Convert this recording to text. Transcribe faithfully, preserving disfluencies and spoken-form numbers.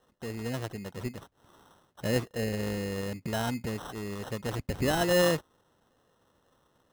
te dirás así necesitas. ¿Sabes? Eh, en plan, pues, eh, centros especiales,